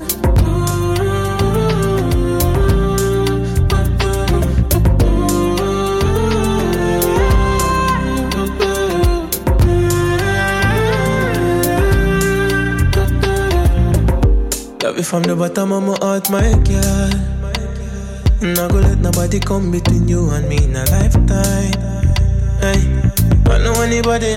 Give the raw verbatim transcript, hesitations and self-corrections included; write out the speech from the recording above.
Love you from the bottom of my heart, my girl. Not gonna let nobody come between you and me in a lifetime. Hey, I know anybody